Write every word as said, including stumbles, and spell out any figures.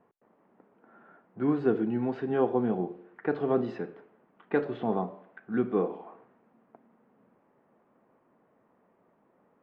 douze avenue Monseigneur Romero, quatre-vingt-dix-sept, quatre cent vingt, Le Port.